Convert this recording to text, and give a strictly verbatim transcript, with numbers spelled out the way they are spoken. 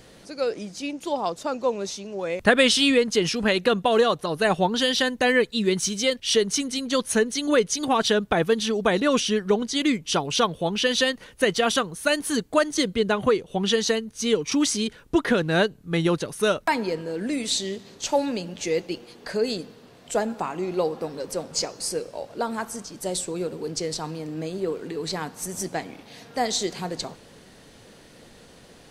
这个已经做好串供的行为。台北市议员简舒培更爆料，早在黄珊珊担任议员期间，沈庆金就曾经为金华城百分之五百六十容积率找上黄珊珊，再加上三次关键便当会，黄珊珊皆有出席，不可能没有角色。扮演了律师聪明绝顶，可以钻法律漏洞的这种角色哦，让他自己在所有的文件上面没有留下只字半语，但是他的角。